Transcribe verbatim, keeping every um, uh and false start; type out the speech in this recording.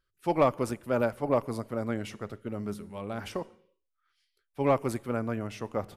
Foglalkozik vele, foglalkoznak vele nagyon sokat a különböző vallások, foglalkozik vele nagyon sokat